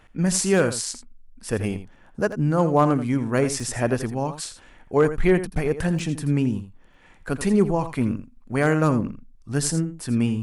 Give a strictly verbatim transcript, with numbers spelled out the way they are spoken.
"Messieurs," said he, "let no one of you raise his head as he walks, or appear to pay attention to me. Continue walking. We are alone. Listen to me."